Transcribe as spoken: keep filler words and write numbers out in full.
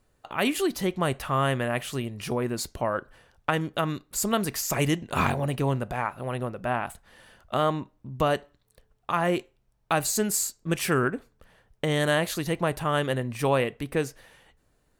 I usually take my time and actually enjoy this part. I'm I'm sometimes excited. Oh, I want to go in the bath. I want to go in the bath. Um, but I I've since matured, and I actually take my time and enjoy it, because